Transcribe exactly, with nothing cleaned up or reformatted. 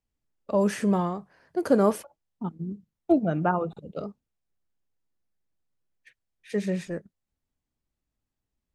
哦，是吗？那可能分行部门吧，我觉得。是是是。